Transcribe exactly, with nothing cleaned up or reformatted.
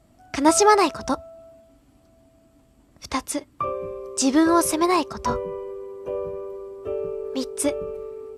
悲しまないこと。二つ、自分を責めないこと。三つ、